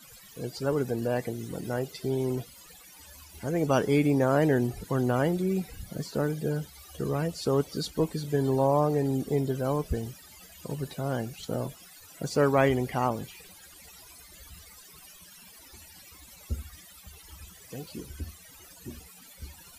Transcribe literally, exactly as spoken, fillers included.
And so that would have been back in what, nineteen, I think about eighty-nine or or ninety. I started to to write. So it, this book has been long and in developing over time. So I started writing in college. Thank you.